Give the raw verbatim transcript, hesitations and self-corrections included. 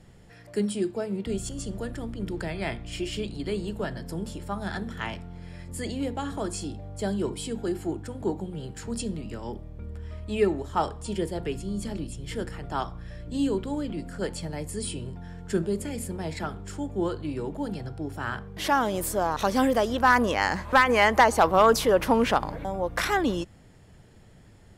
根据关于对新型冠状病毒感染实施乙类乙管的总体方案安排，自一月八号起将有序恢复中国公民出境旅游。一月五号，记者在北京一家旅行社看到，已有多位旅客前来咨询，准备再次迈上出国旅游过年的步伐。上一次好像是在一八年，一八年带小朋友去的冲绳，我看了一